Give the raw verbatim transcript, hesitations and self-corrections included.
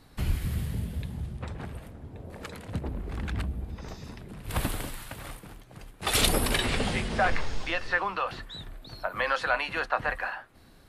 Tic-tac, diez segundos. Al menos el anillo está cerca.